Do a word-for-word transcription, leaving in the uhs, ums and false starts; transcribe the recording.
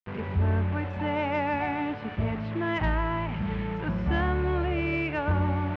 If love waits there to catch my eye, so suddenly, oh,